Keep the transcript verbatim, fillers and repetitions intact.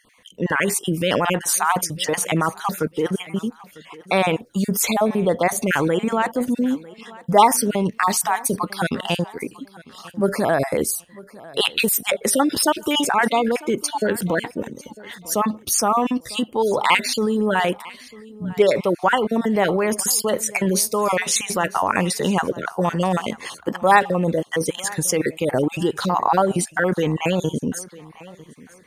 nice event, when I decide to dress in my comfortability, and you tell me that that's not ladylike of me, that's when I start to become angry, because it, it's some some things are directed towards Black women. Some some people actually like the the white woman that wears the sweats in the store. She's like, oh, I understand you have a lot going on, but the Black woman that does it is considered ghetto. We get called all these urban names